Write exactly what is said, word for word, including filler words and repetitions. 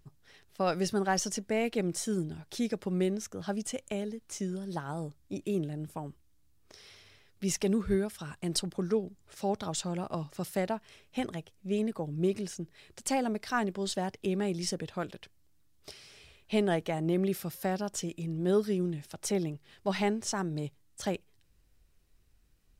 For hvis man rejser tilbage gennem tiden og kigger på mennesket, har vi til alle tider leget i en eller anden form. Vi skal nu høre fra antropolog, foredragsholder og forfatter Henrik Venegård Mikkelsen, der taler med Kraniebrud's Emma Elisabeth Holtet. Henrik er nemlig forfatter til en medrivende fortælling, hvor han sammen med tre